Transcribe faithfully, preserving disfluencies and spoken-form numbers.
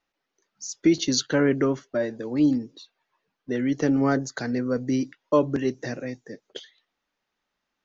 Speech is carried off by the wind; the written words can never be obliterated.